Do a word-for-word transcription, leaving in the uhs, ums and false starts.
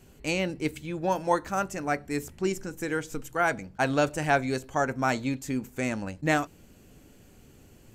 And if you want more content like this, please consider subscribing. I'd love to have you as part of my YouTube family. Now,